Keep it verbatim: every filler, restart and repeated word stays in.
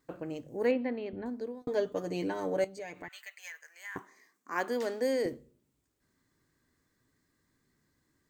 நீர். உறைந்த நீர்னால் துருவங்கள் பகுதியெல்லாம் உறைஞ்சி பனிக்கட்டியாக இருக்குது இல்லையா, அது வந்து